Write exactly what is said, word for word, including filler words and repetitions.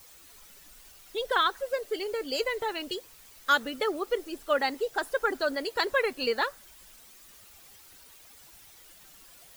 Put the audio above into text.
ఇంకా oxygen cylinder లేదంటావేంటి? ఆ బిడ్డ ఊపిరి తీసుకోవడానికి కష్టపడుతోందని కనపడట్లేదా?